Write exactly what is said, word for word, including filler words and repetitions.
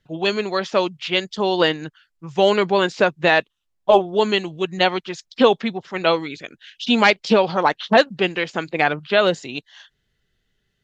women were so gentle and vulnerable and stuff that a woman would never just kill people for no reason. She might kill her like husband or something out of jealousy,